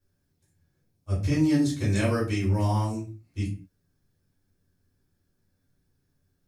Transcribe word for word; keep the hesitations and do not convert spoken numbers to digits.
Opinions can never be wrong. Be